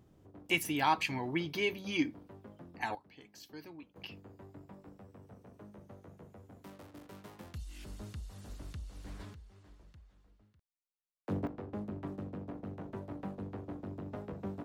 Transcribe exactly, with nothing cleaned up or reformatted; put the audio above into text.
It's the option where we give you our picks for the week.